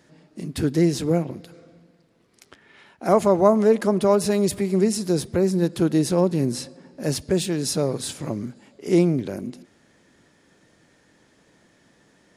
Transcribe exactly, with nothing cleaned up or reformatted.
in today's world. I offer a warm welcome to all English-speaking visitors present to this audience, especially those from England.